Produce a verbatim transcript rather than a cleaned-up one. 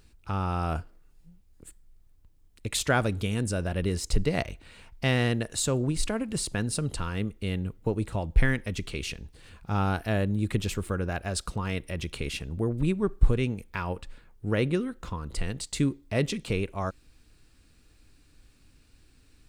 uh, extravaganza that it is today. And so we started to spend some time in what we called parent education. Uh, and you could just refer to that as client education, where we were putting out regular content to educate our